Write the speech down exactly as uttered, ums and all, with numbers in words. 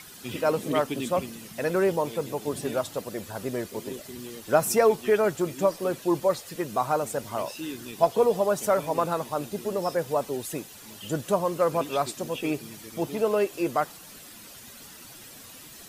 ঠিক আলোচনাৰ পিছত এনেদৰেই মন্তব্য কৰিছিল ৰাষ্ট্ৰপতি ভ্লাদিমিৰ পুটিন। ৰাছিয়া ইউক্ৰেইনৰ যুদ্ধক লৈ পূৰ্বৰ স্থিতিত বাহাল আছে ভাৰত। সকলো সমস্যাৰ সমাধান শান্তিপূৰ্ণভাৱে হোৱাটো উচিত। যুদ্ধ সন্দৰ্ভত ৰাষ্ট্ৰপতি পুটিনলৈ এই বাৰ্তা